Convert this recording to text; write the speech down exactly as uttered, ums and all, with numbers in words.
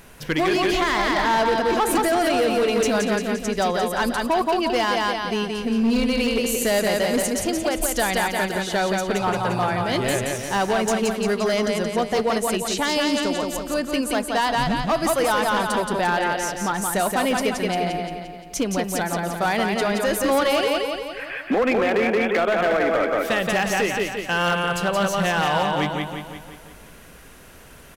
It's pretty well, good. You can, uh, with the possibility of winning two hundred fifty dollars. I'm, I'm talking about the community survey that Mister Tim Whetstone, our friend of the show, is putting on at the moment, yes. uh, wanting to hear from Riverlanders of what they want to see changed or what's good, things like that. Obviously, I can't talk about it myself. I need to get to man Tim Whetstone on the phone, and he joins us. Morning. Morning, Maddie. Scudder, how are you both? Fantastic. Um, tell us how we... we, we